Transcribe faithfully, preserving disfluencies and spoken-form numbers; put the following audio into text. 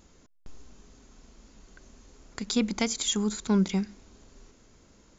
какие обитатели живут в тундре